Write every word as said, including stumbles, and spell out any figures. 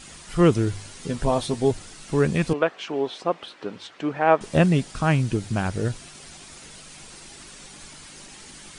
Further, impossible for an intellectual substance to have any kind of matter.